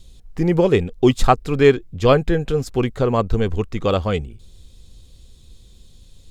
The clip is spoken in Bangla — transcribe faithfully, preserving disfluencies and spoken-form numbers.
তিনি বলেন, ওই ছাত্রদের জয়েন্ট এন্ট্রান্স পরীক্ষার মাধ্যমে ভর্তি করা হয়নি